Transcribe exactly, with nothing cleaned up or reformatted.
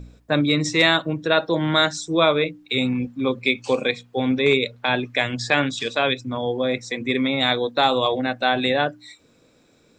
también sea un trato más suave en lo que corresponde al cansancio, ¿sabes? No voy a sentirme agotado a una tal edad